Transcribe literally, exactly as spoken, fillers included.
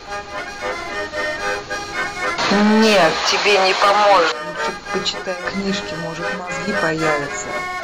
Нет, тебе не поможет. Лучше почитай книжки, может мозги появятся.